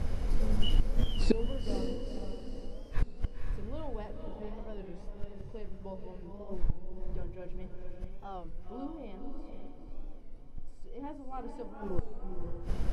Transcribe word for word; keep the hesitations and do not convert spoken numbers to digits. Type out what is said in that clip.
Silver gun. It's a little wet because me and my brother just played with both of them. Don't judge me. Um, blue hands. It has a lot of silver.